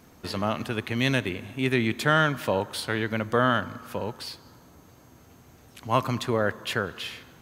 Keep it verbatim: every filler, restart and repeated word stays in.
out into the community. Either you turn, folks, or you're going to burn, folks. Welcome to our church.